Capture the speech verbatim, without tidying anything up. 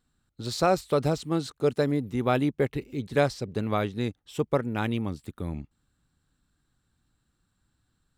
زٕساس ژۄدہَ منٛز کٔر تٔمہِ دیوالی پٮ۪ٹھٕ اِجرا سپدن واجنہِ سپر نانی منٛز تہِ کٲم۔